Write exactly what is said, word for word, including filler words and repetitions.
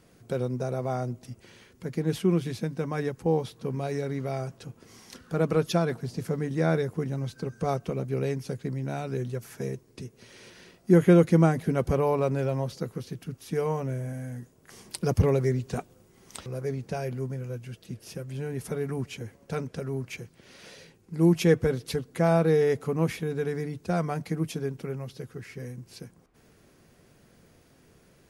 per andare avanti, perché nessuno si sente mai a posto, mai arrivato, per abbracciare questi familiari a cui gli hanno strappato la violenza criminale e gli affetti. Io credo che manchi una parola nella nostra Costituzione, la parola verità. La verità illumina la giustizia, bisogna di fare luce, tanta luce. Luce per cercare e conoscere delle verità, ma anche luce dentro le nostre coscienze.